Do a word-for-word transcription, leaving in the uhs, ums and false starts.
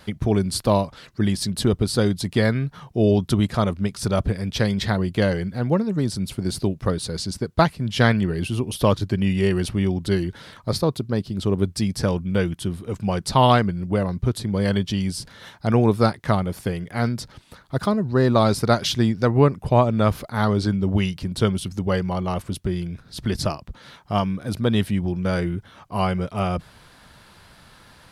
Paul and start releasing two episodes again, or do we kind of mix it up and change how we go? And, and one of the reasons for this thought process is that back in January, as we sort of started the new year, as we all do, I started making sort of a detailed note of, of my time and where I'm putting my energies and all of that kind of thing. And I kind of realised that actually there weren't quite enough hours in the week in terms of the way my life was being split up. Um, as many of you will know, I'm a